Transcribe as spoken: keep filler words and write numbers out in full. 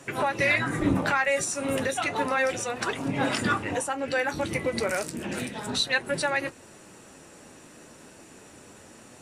Poate care sunt deschid mai orizonturi, înseamnă doi la horticultură și mi-ar plăcea mai departe.